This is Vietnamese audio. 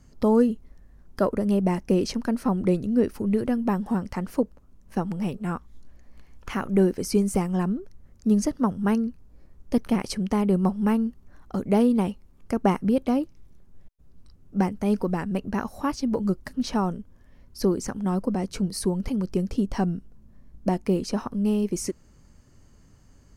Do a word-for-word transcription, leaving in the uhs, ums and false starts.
Tôi, cậu đã nghe bà kể trong căn phòng đầy những người phụ nữ đang bàng hoàng thán phục vào một ngày nọ. Thạo đời và duyên dáng lắm, nhưng rất mỏng manh. Tất cả chúng ta đều mỏng manh. Ở đây này, các bà biết đấy. Bàn tay của bà mạnh bạo khoát trên bộ ngực căng tròn, rồi giọng nói của bà trùng xuống thành một tiếng thì thầm. Bà kể cho họ nghe về sự